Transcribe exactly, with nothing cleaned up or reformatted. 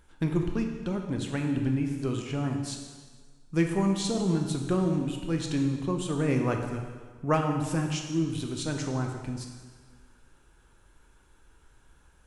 and complete darkness reigned beneath those giants. They formed settlements of domes placed in close array like the round thatched roofs of a Central African's